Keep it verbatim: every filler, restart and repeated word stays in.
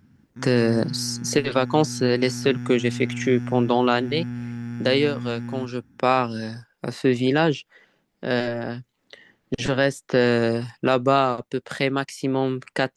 Euh, c'est les vacances euh, les seules que j'effectue pendant l'année. D'ailleurs, euh, quand je pars euh, à ce village, euh, je reste euh, là-bas à peu près maximum quatre